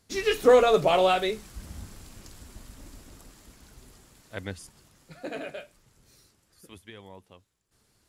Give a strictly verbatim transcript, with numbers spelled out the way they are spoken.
Did you just throw another bottle at me? I missed. It's supposed to be a Molotov.